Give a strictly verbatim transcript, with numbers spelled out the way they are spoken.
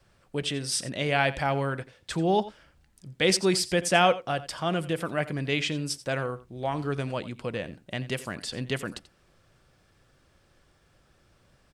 which is an A I-powered tool, basically spits out a ton of different recommendations that are longer than what you put in and different and different.